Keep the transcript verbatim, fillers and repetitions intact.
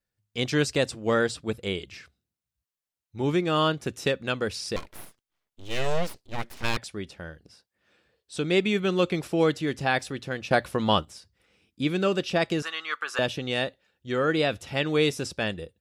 Interest gets worse with age. Moving on to tip number six. Use your tax returns. So maybe you've been looking forward to your tax return check for months. Even though the check isn't in your possession yet, you already have ten ways to spend it.